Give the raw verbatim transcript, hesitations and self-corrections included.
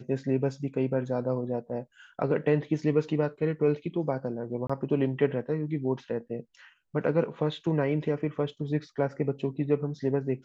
हैं, सिलेबस भी कई बार ज्यादा हो जाता है। अगर टेंथ की सिलेबस की बात करें, ट्वेल्थ की तो बात अलग है, वहां पे तो लिमिटेड रहता है क्योंकि बोर्ड्स रहते हैं। बट अगर फर्स्ट टू नाइन्थ या फिर फर्स्ट टू सिक्स क्लास के बच्चों की जब हम सिलेबस देखते